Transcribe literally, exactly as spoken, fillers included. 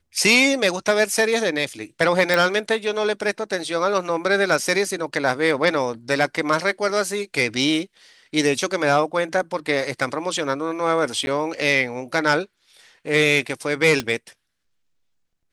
Sí, me gusta ver series de Netflix, pero generalmente yo no le presto atención a los nombres de las series, sino que las veo. Bueno, de las que más recuerdo así, que vi, y de hecho que me he dado cuenta porque están promocionando una nueva versión en un canal eh, que fue Velvet.